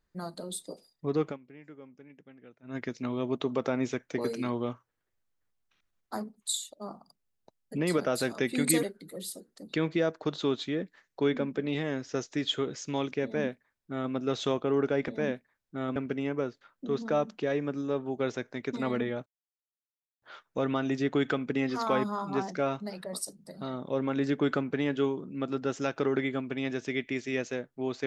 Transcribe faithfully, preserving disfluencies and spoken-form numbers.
ना होता उसको। वो तो कंपनी टू कंपनी डिपेंड करता है ना कितना होगा, वो तो बता नहीं सकते कितना कोई। होगा। अच्छा। नहीं अच्छा बता अच्छा, सकते क्योंकि फ्यूचर प्रेडिक्ट कर सकते हैं। क्योंकि आप खुद सोचिए, कोई हम्म। कंपनी है सस्ती, स्मॉल कैप है, हम्म। अ, मतलब सौ करोड़ का ही कैप है, हम्म। कंपनी है बस, तो उसका आप हम्म। क्या ही मतलब वो कर सकते हैं कितना हम्म। बढ़ेगा। और मान लीजिए कोई कंपनी है जिसको हाँ आई हाँ हाँ, जिसका नहीं कर सकते। हाँ, और मान लीजिए कोई कंपनी है जो मतलब दस लाख करोड़ की कंपनी है, जैसे कि टी सी एस है, वो